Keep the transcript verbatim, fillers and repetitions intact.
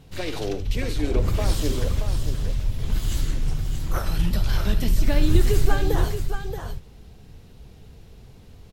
解放 きゅうじゅうろくパーセント。 今度は私が射抜く番だ。